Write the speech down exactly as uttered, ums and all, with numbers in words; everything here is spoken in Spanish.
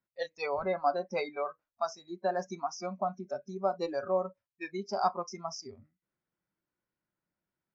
El teorema de Taylor facilita la estimación cuantitativa del error de dicha aproximación.